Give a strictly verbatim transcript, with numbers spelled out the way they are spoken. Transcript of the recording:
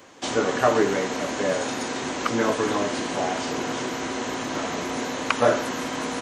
the recovery rate of their, you know, for going to class. And, um, but